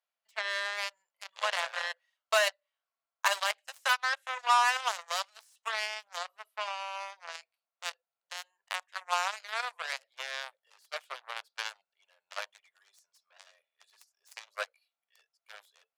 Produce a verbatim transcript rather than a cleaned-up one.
and, and whatever. But I like the summer for a while. I love the spring, love the fall. Like, but then after a while, you're over it. Yeah, especially when it's been, you know, ninety degrees since May. It just it seems like it goes. It,